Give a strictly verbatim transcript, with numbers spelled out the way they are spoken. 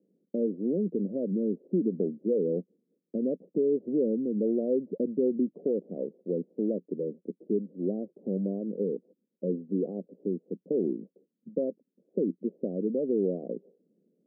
As Lincoln had no suitable jail, an upstairs room in the large adobe courthouse was selected as the kid's last home on Earth, as the officers supposed, but fate decided otherwise.